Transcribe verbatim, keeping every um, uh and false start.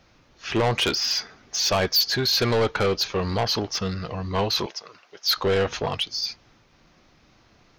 Flaunches cites two similar codes for Moselton or Moselton with square flaunches.